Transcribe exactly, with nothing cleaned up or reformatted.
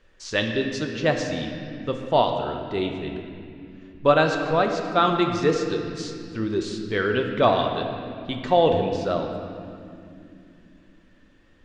Descendants of Jesse, the father of David. But as Christ found existence through the Spirit of God, he called himself